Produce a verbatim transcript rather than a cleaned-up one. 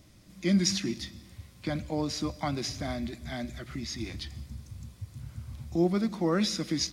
in the street can also understand and appreciate. Over the course of his